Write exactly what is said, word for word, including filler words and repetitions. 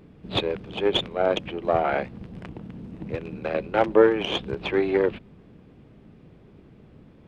position last July. In uh, numbers, the three-year